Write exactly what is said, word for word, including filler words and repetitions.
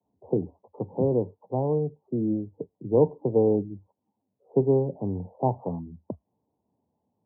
Taste. Prepared of flour, cheese, yolks of eggs, sugar, and saffron.